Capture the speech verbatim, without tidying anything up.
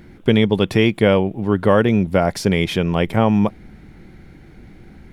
been able to take uh, regarding vaccination? Like how m-